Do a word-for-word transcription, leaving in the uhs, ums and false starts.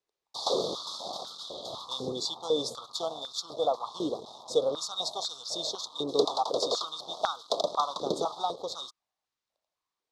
en el municipio de Distracción, en el sur de La Guajira. Se realizan estos ejercicios en donde la precisión es vital para alcanzar blancos a